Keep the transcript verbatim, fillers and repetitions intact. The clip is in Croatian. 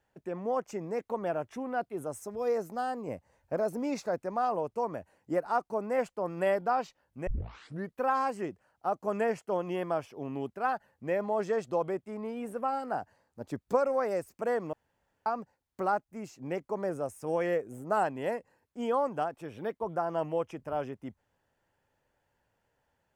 Te moći nekome računati za svoje znanje. Razmišljajte malo o tome, jer ako nešto ne daš, ne možeš ni tražiti. Ako nešto nemaš unutra, ne možeš dobiti ni izvana. Znači, prvo je spremno da platiš nekome za svoje znanje i onda ćeš nekog dana moći tražiti